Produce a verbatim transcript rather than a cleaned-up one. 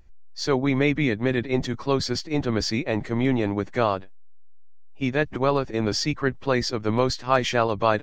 so we may be admitted into closest intimacy and communion with God. He that dwelleth in the secret place of the Most High shall abide